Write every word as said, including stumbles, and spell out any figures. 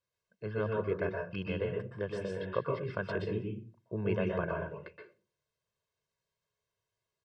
És una propietat inherent dels telescopis que fan servir un mirall panoràmic.